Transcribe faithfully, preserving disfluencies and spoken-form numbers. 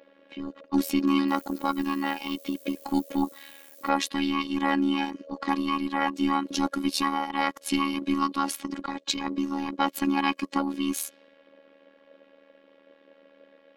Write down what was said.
Sydneyu nakon pobjede na A T P kupu. Kao što je i ranije u karijeri radio, Đokovićeva reakcija je bila dosta drugačija, bilo je bacanje reketa u vis.